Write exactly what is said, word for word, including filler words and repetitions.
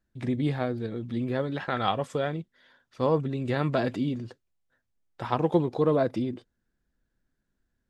يجري بيها زي بلينجهام اللي احنا نعرفه يعني. فهو بلينجهام بقى تقيل، تحركه بالكرة بقى تقيل.